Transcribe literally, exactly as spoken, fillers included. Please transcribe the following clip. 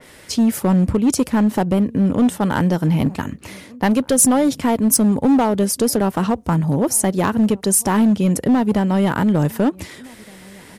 von Politikern, Verbänden und von anderen Händlern. Dann gibt es Neuigkeiten zum Umbau des Düsseldorfer Hauptbahnhofs. Seit Jahren gibt es dahingehend immer wieder neue Anläufe.